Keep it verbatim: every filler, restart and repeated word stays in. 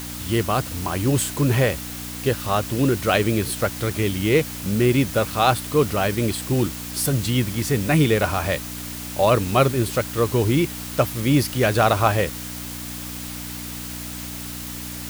ये बात मायूस कुन है कि खातून ड्राइविंग इंस्ट्रक्टर के लिए मेरी दरखास्त को ड्राइविंग स्कूल संजीदगी से नहीं ले रहा है और मर्द इंस्ट्रक्टरों को ही तफवीज़ किया जा रहा है।